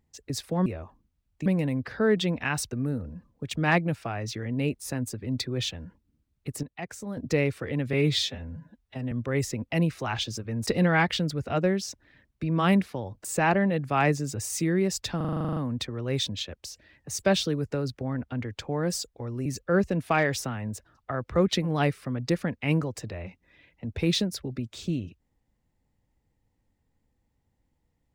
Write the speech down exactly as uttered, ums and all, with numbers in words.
is forming an encouraging aspect of the moon, which magnifies your innate sense of intuition. It's an excellent day for innovation and embracing any flashes of insight. To interactions with others, be mindful. Saturn advises a serious tone to relationships, especially with those born under Taurus or Lee's. Earth and fire signs are approaching life from a different angle today, and patience will be key.